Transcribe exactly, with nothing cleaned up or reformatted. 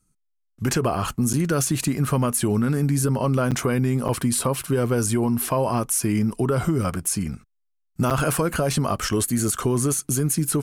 Bitte beachten Sie, dass sich die Informationen in diesem Online-Training auf die Softwareversion V A zehn oder höher beziehen. Nach erfolgreichem Abschluss dieses Kurses sind Sie zu